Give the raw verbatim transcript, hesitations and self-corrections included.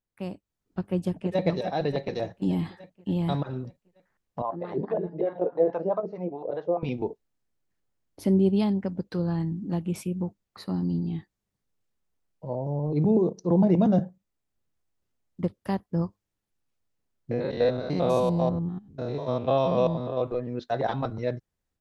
Pakai pakai jaket. Jaket ya, ada jaket ya. Iya, iya. Aman. Oke, Ibu kan di antar, di antar siapa sini, Bu? Ada suami, Ibu? Sendirian kebetulan, lagi sibuk suaminya. Oh, Ibu rumah di mana? Dekat, Dok. Ya, ya, oh, oh, oh, oh, oh, sekali aman ya.